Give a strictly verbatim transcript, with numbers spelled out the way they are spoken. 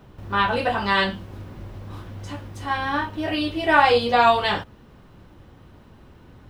มาก็รีบไปทำงานชักช้าพี่รีพี่ไรเราน่ะ